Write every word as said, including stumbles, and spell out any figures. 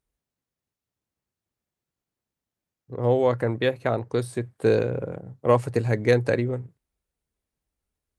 هو كان بيحكي عن قصة آه، رأفت الهجان تقريبا.